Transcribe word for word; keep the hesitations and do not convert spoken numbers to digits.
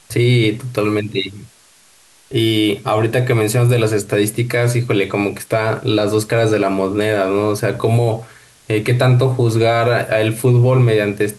Sí, totalmente. Y ahorita que mencionas de las estadísticas, híjole, como que está las dos caras de la moneda, ¿no? O sea, cómo, eh, qué tanto juzgar a- el fútbol mediante